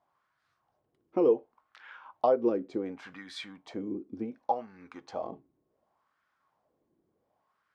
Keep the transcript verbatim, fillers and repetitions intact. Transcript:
Hello, I'd like to introduce you to the Om guitar.